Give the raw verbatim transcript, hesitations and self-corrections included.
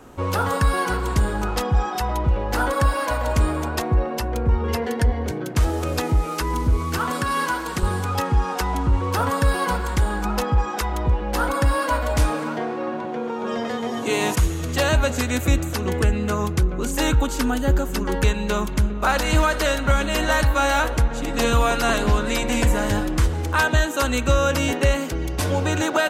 Chiri fit fulu kwendo, usiku chimayaka fulu kendo. Body hot and burning like fire. She the one I only desire. Amen sonny go day. Mubili we